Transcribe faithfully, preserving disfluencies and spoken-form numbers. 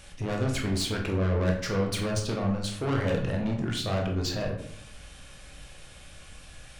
The other three circular electrodes rested on his forehead and either side of his head.